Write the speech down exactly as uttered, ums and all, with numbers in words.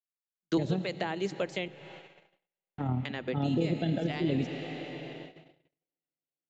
दो सौ पैंतालीस परसेंट है ना पे, ठीक है।